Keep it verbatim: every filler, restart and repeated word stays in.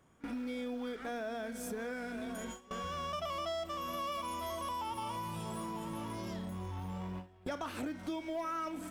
يا بحر الدموع